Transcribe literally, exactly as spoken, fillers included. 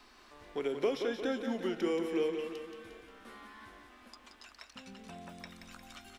Und dann wahrscheinlich der Jubeldörfler.